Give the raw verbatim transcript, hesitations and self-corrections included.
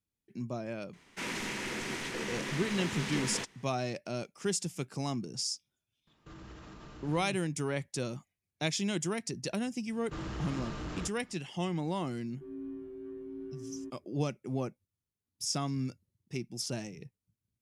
by uh, uh, written and produced by uh, Christopher Columbus, writer and director. Actually, no, directed. I don't think he wrote Home Alone. He directed Home Alone. Th- what what some people say